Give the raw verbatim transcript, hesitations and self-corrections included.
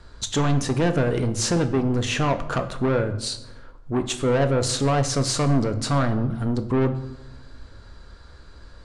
joined together in syllabing the sharp-cut words, which forever slice asunder time and the broad